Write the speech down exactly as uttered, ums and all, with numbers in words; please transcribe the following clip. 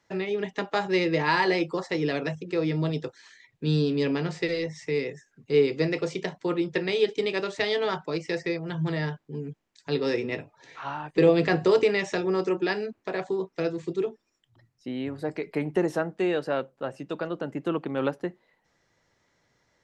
ahí unas estampas de, de alas y cosas, y la verdad es que quedó bien bonito. Mi, mi hermano se, se eh, vende cositas por internet y él tiene catorce años nomás, pues ahí se hace unas monedas, un- algo de dinero. Ah, Pero me fíjate. encantó, ¿tienes algún otro plan para, fu- para tu futuro? Sí, o sea, qué, qué interesante, o sea, así tocando tantito lo que me hablaste.